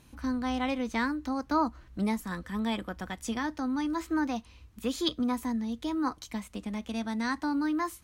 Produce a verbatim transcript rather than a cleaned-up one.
考えられるじゃん等々皆さん考えることが違うと思いますので、ぜひ皆さんの意見も聞かせていただければなと思います。